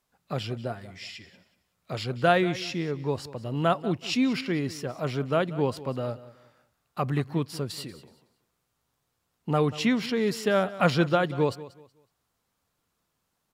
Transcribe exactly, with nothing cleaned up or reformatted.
ожидающие. Ожидающие Господа, научившиеся ожидать Господа, облекутся в силу. Научившиеся ожидать Господа.